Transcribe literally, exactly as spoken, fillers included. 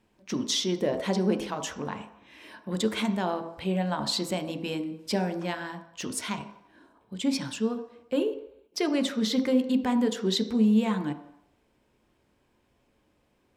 主吃的，他就会跳出来。我就看到培仁老师在那边教人家煮菜，我就想说，哎，这位厨师跟一般的厨师不一样啊。